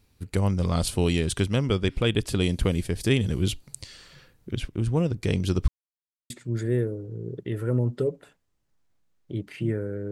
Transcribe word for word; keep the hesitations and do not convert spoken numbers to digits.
gone the last four years. Because remember, they played Italy in twenty fifteen, and it was it was it was one of the games of the. Louget euh, est vraiment top. Et puis. Euh...